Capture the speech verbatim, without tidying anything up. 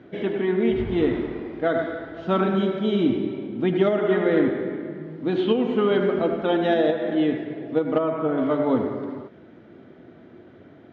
Эти привычки, как сорняки, выдергиваем, высушиваем, отстраняя их, выбрасываем в огонь.